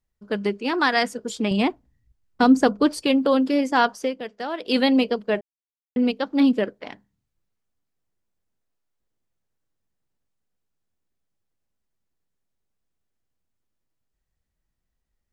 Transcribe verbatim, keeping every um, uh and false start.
कर देती है। हमारा ऐसा कुछ नहीं है, हम सब कुछ स्किन टोन के हिसाब से करते हैं और इवन मेकअप करते हैं, मेकअप नहीं करते हैं।